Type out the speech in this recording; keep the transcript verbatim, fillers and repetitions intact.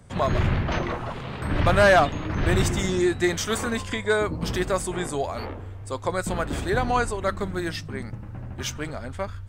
Mama. Aber naja, wenn ich die, den Schlüssel nicht kriege, steht das sowieso an. So, kommen jetzt nochmal die Fledermäuse oder können wir hier springen? Wir springen einfach.